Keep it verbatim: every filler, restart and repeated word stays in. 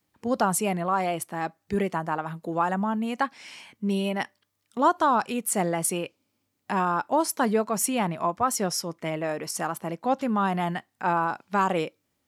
puhutaan sienilajeista ja pyritään täällä vähän kuvailemaan niitä, niin lataa itsellesi, ää, osta joko sieniopas, jos sulta ei löydy sellaista, eli kotimainen ää, väri,